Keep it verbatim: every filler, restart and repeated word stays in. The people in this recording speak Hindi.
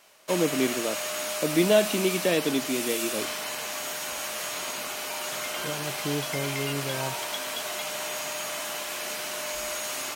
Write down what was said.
और मैं पनीर के साथ, और बिना चीनी की चाय तो नहीं पिए जाएगी भाई। ठीक है ये भी यार।